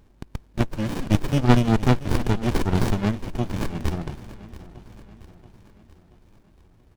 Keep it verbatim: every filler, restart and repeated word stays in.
De plus, les livres alimentaires sont établis pour la semaine plutôt que pour la journée.